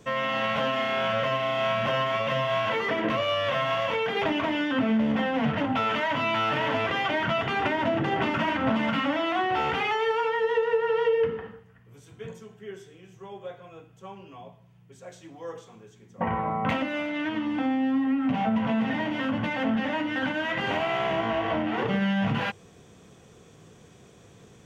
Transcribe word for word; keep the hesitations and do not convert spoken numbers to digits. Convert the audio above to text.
Tone knob, which actually works on this guitar.